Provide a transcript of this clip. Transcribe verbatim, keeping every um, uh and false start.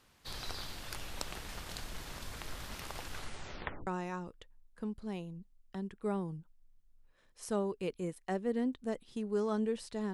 Cry out, complain, and groan. So it is evident that he will understand